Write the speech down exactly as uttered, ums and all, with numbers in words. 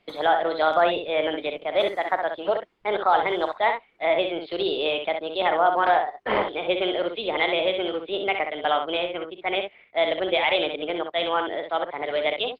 هلا رجابای من بجد کبل در خط تیمور هن خال هن نقطه هزن سوری کتنیکی هر و مارا هزن روسی هن له هزن روسی نکتن بلاغونه هزن روسی تنه لبند عریم دنیگن نقطه وان ثابت هن الویدرکی